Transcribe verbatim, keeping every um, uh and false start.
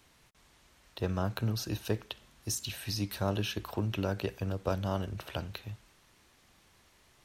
Der Magnus-Effekt ist die physikalische Grundlage einer Bananenflanke.